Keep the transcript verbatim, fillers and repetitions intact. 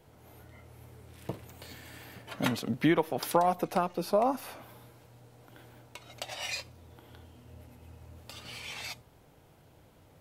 And some beautiful froth to top this off.